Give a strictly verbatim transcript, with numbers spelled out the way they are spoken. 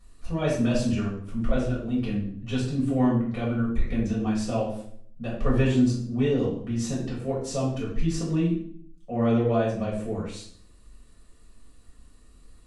Authorized messenger from President Lincoln just informed Governor Pickens and myself that provisions will be sent to Fort Sumter peaceably or otherwise by force.